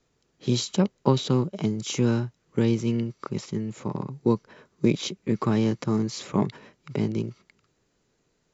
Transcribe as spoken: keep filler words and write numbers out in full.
his job also ensures raising for work which requires tons from